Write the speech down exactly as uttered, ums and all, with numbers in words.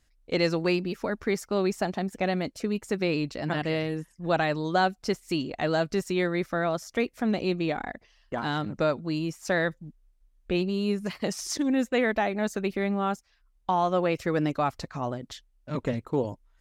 It is way before preschool. We sometimes get them at two weeks of age, and okay. that is what I love to see. I love to see a referral straight from the A V R. Gotcha. Um, but we serve babies as soon as they are diagnosed with a hearing loss all the way through when they go off to college. Okay, cool.